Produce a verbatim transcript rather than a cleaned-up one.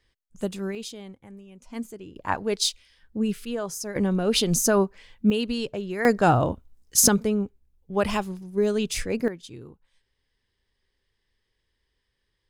the duration and the intensity at which we feel certain emotions. So maybe a year ago, something would have really triggered you.